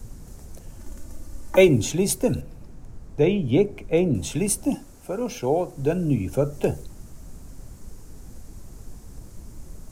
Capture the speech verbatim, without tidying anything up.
Ensligste. De gikk ensligste for å se den nyfødte.